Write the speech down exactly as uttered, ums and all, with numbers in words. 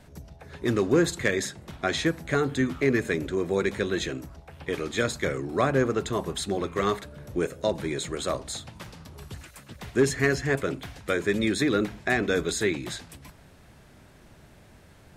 In the worst case, a ship can't do anything to avoid a collision. It'll just go right over the top of smaller craft with obvious results. This has happened both in New Zealand and overseas.